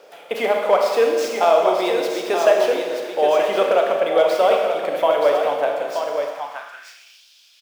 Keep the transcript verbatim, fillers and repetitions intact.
If you have questions, you have uh, questions we'll be in the speakers uh, section, we'll the speakers or section. If you look at our company website, you can find a way to contact us.